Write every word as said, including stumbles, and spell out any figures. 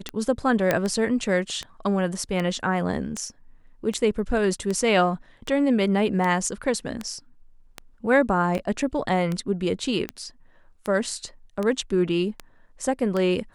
was the plunder of a certain church on one of the Spanish islands, which they proposed to assail during the midnight mass of Christmas, whereby a triple end would be achieved. First, a rich booty, secondly,